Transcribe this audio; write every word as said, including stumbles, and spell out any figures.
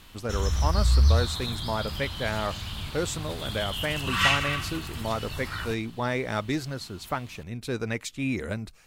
that are upon us, and those things might affect our personal and our family finances. It might affect the way our businesses function into the next year. And